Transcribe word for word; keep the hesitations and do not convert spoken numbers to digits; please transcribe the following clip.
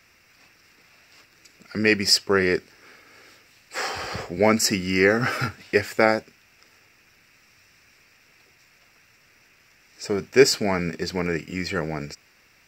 I maybe spray it once a year, if that. So this one is one of the easier ones.